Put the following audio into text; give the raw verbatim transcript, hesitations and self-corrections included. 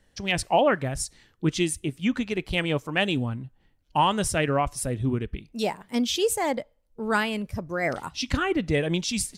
we ask all our guests, which is if you could get a cameo from anyone on the site or off the site, who would it be? Yeah. And she said Ryan Cabrera. She kind of did. I mean, she's